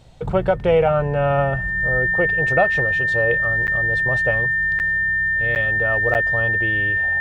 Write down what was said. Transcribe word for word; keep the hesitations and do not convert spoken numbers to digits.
A quick update on, uh, or a quick introduction, I should say, on, on this Mustang and uh, what I plan to be